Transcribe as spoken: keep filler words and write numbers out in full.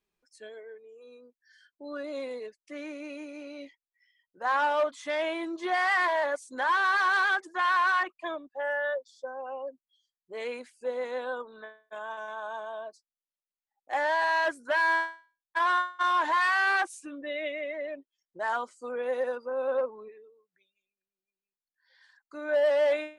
turning with thee. Thou changest not, thy compassion, they fail not. As thou hast been, thou forever will be. Great